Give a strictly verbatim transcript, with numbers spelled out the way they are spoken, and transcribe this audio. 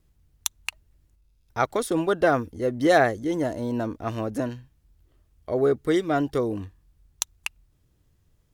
Akosombo dam ya bia yenya enam ahoden. Owe poi mantom.